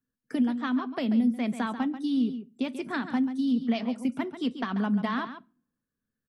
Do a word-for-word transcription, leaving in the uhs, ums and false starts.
ขึ้นราคามาเป็น หนึ่งแสนยี่สิบพัน กีบ เจ็ดสิบห้าพัน กีบและ หกสิบพัน กีบตามลำดับ